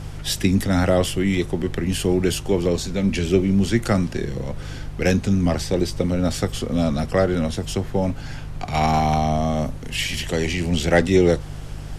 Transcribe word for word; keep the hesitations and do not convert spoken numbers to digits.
Sting nahrál svoji jakoby první solovou desku a vzal si tam jazzový muzikanty, jo. Brenton Marsalis tam na, saxo, na, na klarinet, na saxofon a všichni říkali, ježíš, on zradil, jak